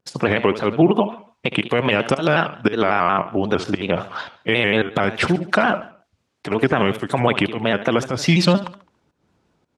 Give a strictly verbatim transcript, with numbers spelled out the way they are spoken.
Por ejemplo, el Salzburgo, equipo de media tabla de la Bundesliga. El Pachuca, creo que también fue como equipo de media tabla esta season.